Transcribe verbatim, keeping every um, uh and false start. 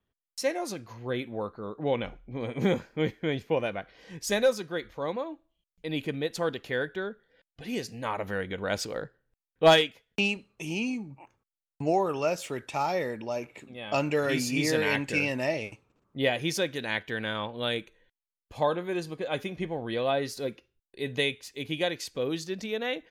Sandoval's a great worker. Well, no. Let me pull that back. Sandoval's a great promo, and he commits hard to character, but he is not a very good wrestler. Like he he more or less retired like yeah, under a year in T N A. Yeah, he's like an actor now. Like part of it is because I think people realized like it, they it, he got exposed in T N A,